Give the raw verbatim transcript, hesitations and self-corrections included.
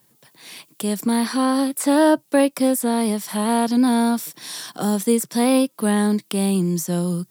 Give my heart a break, 'cause I have had enough of these playground games, oh